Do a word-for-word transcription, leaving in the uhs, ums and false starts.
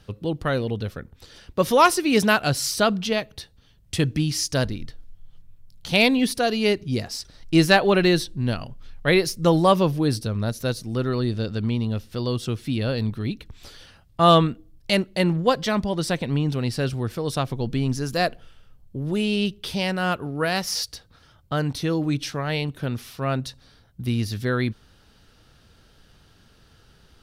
A little, probably a little different. But philosophy is not a subject to be studied. Can you study it? Yes. Is that what it is? No. Right? It's the love of wisdom. That's that's literally the, the meaning of philosophia in Greek. Um, and, and what John Paul the Second means when he says we're philosophical beings is that we cannot rest until we try and confront these very